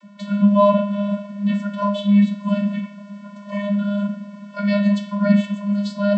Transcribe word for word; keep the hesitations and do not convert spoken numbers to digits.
to a lot of uh, different types of music lately, and uh, I got inspiration from this last